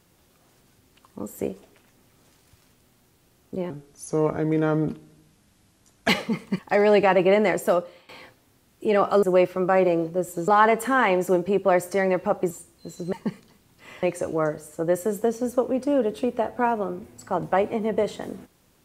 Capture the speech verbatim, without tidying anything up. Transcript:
We'll see. Yeah. So, I mean, I'm... I really got to get in there. So, you know, away from biting, this is a lot of times when people are steering their puppies, this is makes it worse. So this is, this is what we do to treat that problem. It's called bite inhibition.